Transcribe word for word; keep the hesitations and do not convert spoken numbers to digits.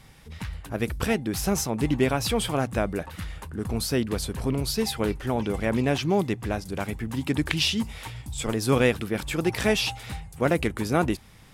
Avec près de cinq cents délibérations sur la table, le Conseil doit se prononcer sur les plans de réaménagement des places de la République de Clichy, sur les horaires d'ouverture des crèches. Voilà quelques-uns des